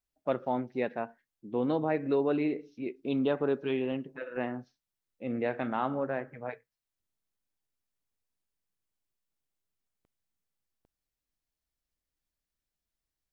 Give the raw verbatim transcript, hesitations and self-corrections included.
Perform किया था। दोनों भाई ग्लोबली इंडिया को रिप्रेजेंट कर रहे हैं, इंडिया का नाम हो रहा है कि भाई।